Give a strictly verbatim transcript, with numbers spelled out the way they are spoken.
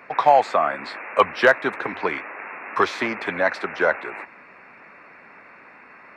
Call signs. Objective complete. Proceed to next objective.